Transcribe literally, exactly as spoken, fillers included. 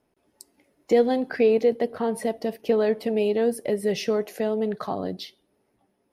Dillon created the concept of Killer Tomatoes as a short film in college.